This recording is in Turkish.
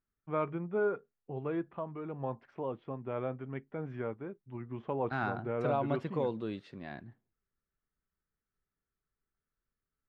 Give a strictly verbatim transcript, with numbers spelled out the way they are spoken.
verdiğinde olayı tam böyle mantıksal açıdan değerlendirmekten ziyade duygusal açıdan Ha, değerlendiriyorsun travmatik ya. olduğu için yani.